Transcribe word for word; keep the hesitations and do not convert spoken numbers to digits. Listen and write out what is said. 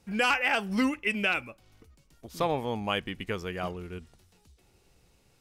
not have loot in them? Well, some of them might be because they got looted.